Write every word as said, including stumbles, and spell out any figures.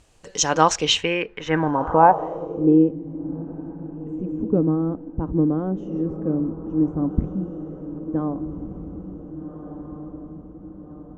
J'adore ce que je fais, j'aime mon emploi, mais c'est fou comment, par moments, je suis juste comme, je me sens pris dans